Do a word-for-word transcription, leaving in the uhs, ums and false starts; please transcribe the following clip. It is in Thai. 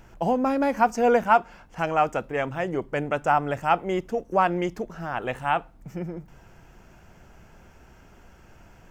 โอ้ไม่ไม่ครับเชิญเลยครับทางเราจัดเตรียมให้อยู่เป็นประจำเลยครับมีทุกวันมีทุกหาดเลยครับ